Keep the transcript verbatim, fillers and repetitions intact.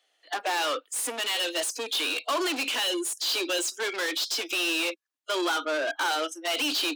about Simonetta Vespucci, only because she was rumored to be the lover of Medici,